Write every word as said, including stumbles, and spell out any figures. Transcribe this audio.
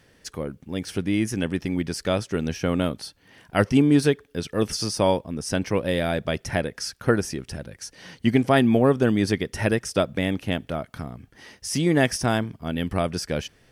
Discord. Links for these and everything we discussed are in the show notes. Our theme music is Earth's Assault on the Central A I by TEDx, courtesy of TEDx. You can find more of their music at tedx dot bandcamp dot com. See you next time on Improv Discussion.